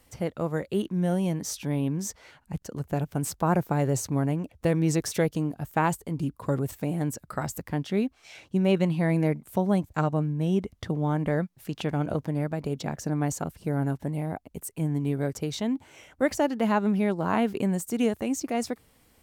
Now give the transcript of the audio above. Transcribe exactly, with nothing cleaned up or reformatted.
It's hit over eight million streams. I had to look that up on Spotify this morning. Their music striking a fast and deep chord with fans across the country. You may have been hearing their full-length album, Made to Wander, featured on Open Air by Dave Jackson and myself here on Open Air. It's in the new rotation. We're excited to have them here live in the studio. Thanks, you guys, for